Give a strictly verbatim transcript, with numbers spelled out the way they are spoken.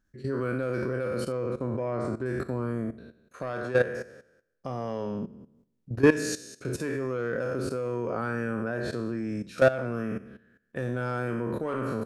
Here with another great episode from Bars to Bitcoin Project. Um, this particular episode, I am actually traveling and I am recording from